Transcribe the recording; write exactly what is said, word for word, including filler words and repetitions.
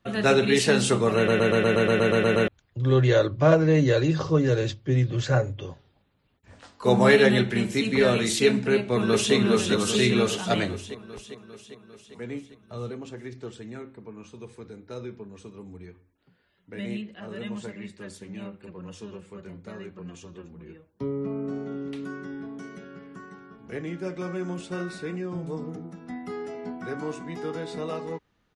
Date prisa en socorrer. Gloria al Padre, y al Hijo, y al Espíritu Santo. Como era en el principio, ahora y siempre, por los siglos de los siglos. Amén. Venid, adoremos a Cristo el Señor, que por nosotros fue tentado y por nosotros murió. Venid, adoremos a Cristo el Señor, que por nosotros fue tentado y por nosotros murió. Venid, aclamemos al Señor, demos vítores a la roca.